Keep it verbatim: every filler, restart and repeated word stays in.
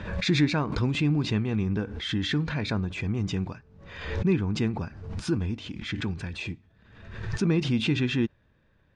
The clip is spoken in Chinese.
事实上，腾讯目前面临的是生态上的全面监管，内容监管，自媒体是重灾区。自媒体确实是